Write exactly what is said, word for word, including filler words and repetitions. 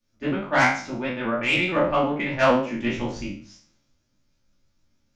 Democrats to win the remaining Republican-held judicial seats.